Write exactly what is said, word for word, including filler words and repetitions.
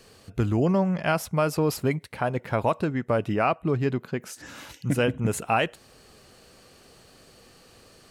Belohnungen erstmal so. Es winkt keine Karotte wie bei Diablo. Hier, du kriegst ein seltenes Item.